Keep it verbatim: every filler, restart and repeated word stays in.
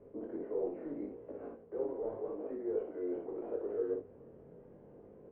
Control T. Bill McLaughlin, C B S News, with the Secretary of